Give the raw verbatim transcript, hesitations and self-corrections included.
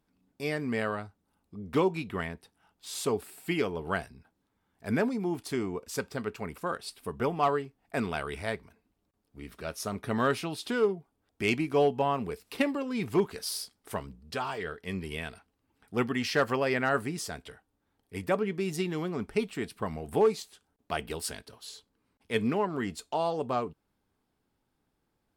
Ann Mehra, Gogi Grant, Sophia Loren. And then we move to September twenty-first for Bill Murray and Larry Hagman. We've got some commercials too. Baby Gold Bond with Kimberly Vukas from Dyer, Indiana. Liberty Chevrolet and R V Center. A W B Z New England Patriots promo voiced by Gil Santos. And Norm reads all about